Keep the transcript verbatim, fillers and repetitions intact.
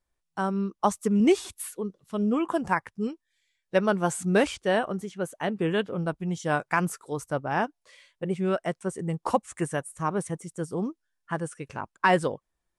ähm, aus dem Nichts und von null Kontakten, wenn man was möchte und sich was einbildet, und da bin ich ja ganz groß dabei, wenn ich mir etwas in den Kopf gesetzt habe, setze ich das um, hat es geklappt. Also,